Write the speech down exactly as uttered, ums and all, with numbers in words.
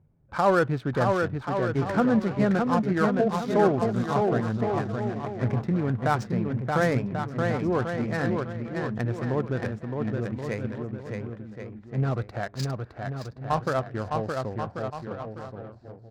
Power of his redemption. Power of his redemption. You come unto him and offer your whole souls as an offering unto him, and continue in fasting and praying, endure to the end, and as the Lord liveth, you will be saved. And now the text. Offer up your whole soul.